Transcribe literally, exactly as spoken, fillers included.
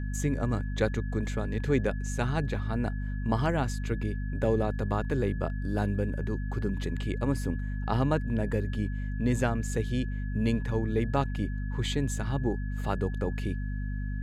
ꯂꯤꯁꯤꯡ ꯑꯃ ꯆꯥꯇ꯭ꯔꯨꯛ ꯀꯨꯟꯊ꯭ꯔꯥ ꯅꯤꯊꯣꯏꯗ ꯁꯥꯍ ꯖꯍꯥꯟꯅ ꯃꯍꯥꯔꯥꯁꯇ꯭ꯔꯒꯤ ꯗꯧꯂꯥꯇꯥꯕꯥꯗꯇ ꯂꯩꯕ ꯂꯥꯟꯕꯟ ꯑꯗꯨ ꯈꯨꯗꯨꯝ ꯆꯟꯈꯤ ꯑꯃꯁꯨꯡ ꯑꯍꯃꯗꯅꯒꯔꯒꯤ ꯅꯤꯖꯥꯝ ꯁꯥꯍꯤ ꯅꯤꯡꯊꯧ ꯂꯩꯕꯥꯛꯀꯤ ꯍꯨꯁꯦꯟ ꯁꯥꯍꯕꯨ ꯐꯥꯗꯣꯛ ꯇꯧꯈꯤ꯫